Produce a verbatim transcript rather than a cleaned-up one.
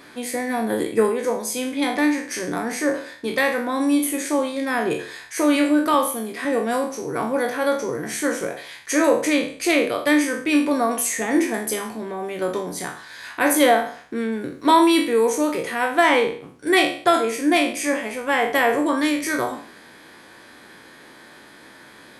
你身上的有一种芯片，但是只能是你带着猫咪去兽医那里，兽医会告诉你它有没有主人或者它的主人是谁，只有这这个，但是并不能全程监控猫咪的动向。而且嗯，猫咪比如说给它外内到底是内置还是外带，如果内置的话